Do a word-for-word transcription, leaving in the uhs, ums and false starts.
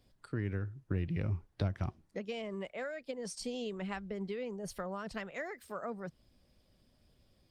creator radio dot com. Again, Eric and his team have been doing this for a long time. Eric, for over